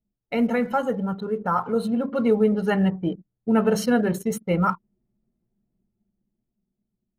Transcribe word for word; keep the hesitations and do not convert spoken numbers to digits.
Entra in fase di maturità lo sviluppo di Windows N T, una versione del sistema